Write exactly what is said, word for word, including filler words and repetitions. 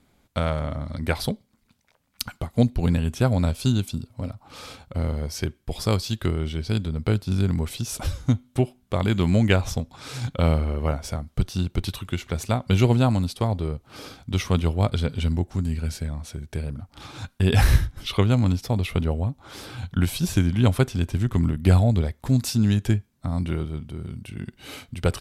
euh, garçon. Par contre, pour une héritière, on a fille et fille. Voilà. Euh, c'est pour ça aussi que j'essaye de ne pas utiliser le mot fils pour parler de mon garçon. Euh, voilà, c'est un petit, petit truc que je place là. Mais je reviens à mon histoire de, de choix du roi. J'ai, j'aime beaucoup digresser, hein, c'est terrible. Et je reviens à mon histoire de choix du roi. Le fils, lui, en fait, il était vu comme le garant de la continuité hein, de, de, de, du, du patrimoine